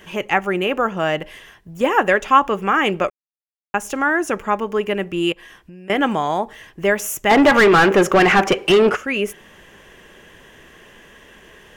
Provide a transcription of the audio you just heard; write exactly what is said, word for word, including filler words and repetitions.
hit every neighborhood, yeah, they're top of mind, but customers are probably going to be minimal. Their spend every month is going to have to increase.